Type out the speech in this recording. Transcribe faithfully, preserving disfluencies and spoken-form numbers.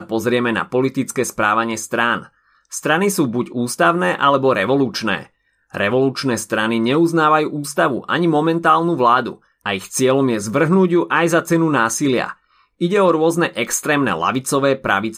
pozrieme na politické správanie strán. Strany sú buď ústavné alebo revolučné. Revolučné strany neuznávajú ústavu ani momentálnu vládu a ich cieľom je zvrhnúť ju aj za cenu násilia. Ide o rôzne extrémne ľavicové, pravicové